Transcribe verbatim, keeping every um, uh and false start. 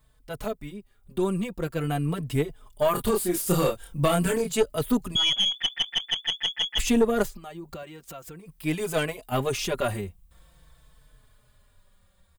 तथापि, दोन्ही प्रकरणांमध्ये ऑर्थोसिससह बांधणीचे अचूक तपशीलवार स्नायू कार्य चाचणी केली जाणे आवश्यक आहे.